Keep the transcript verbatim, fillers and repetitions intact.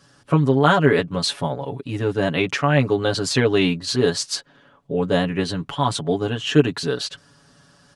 From the latter it must follow either that a triangle necessarily exists, or that it is impossible that it should exist.